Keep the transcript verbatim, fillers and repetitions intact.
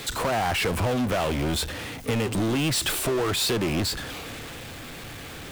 crash of home values in at least four cities.